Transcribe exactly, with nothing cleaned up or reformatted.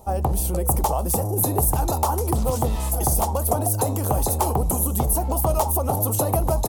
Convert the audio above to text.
Hätte mich schon längst gewarnt, ich hätten sie nicht einmal angenommen. Ich hab manchmal nicht eingereicht und du so die Zeit muss man opfern noch zum Steigern beim